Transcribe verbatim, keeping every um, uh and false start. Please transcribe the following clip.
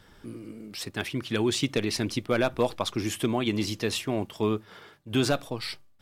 C'est un film qui là aussi t'a laissé un petit peu à la porte parce que justement il y a une hésitation entre deux approches.